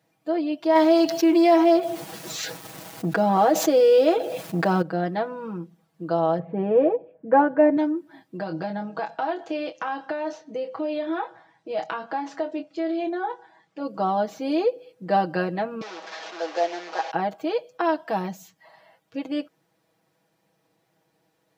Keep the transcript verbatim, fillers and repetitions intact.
तो ये क्या है, एक चिड़िया है। गा से गगनम, गा से गगनम। गगनम का अर्थ है आकाश। देखो यहाँ ये आकाश का पिक्चर है ना, तो गा से गगनम, गगनम का अर्थ है आकाश। फिर देखो